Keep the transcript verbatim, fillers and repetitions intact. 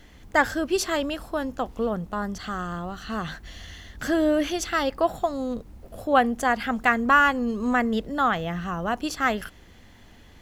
แต่คือพี่ชัยไม่ควรตกหล่นตอนเช้าอะค่ะคือพี่ชัยก็คงควรจะทำการบ้านมานิดหน่อยอะค่ะว่าพี่ชัย